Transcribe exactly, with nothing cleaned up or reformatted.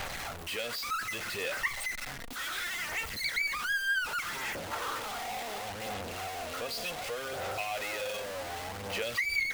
Just the tip. Busting Fur Audio. Just